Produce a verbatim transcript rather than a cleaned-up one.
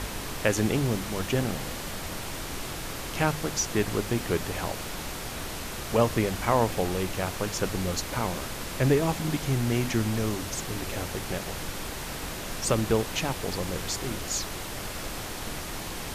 as in England more generally. Catholics did what they could to help. Wealthy and powerful lay Catholics had the most power, and they often became major nodes in the Catholic network. Some built chapels on their estates.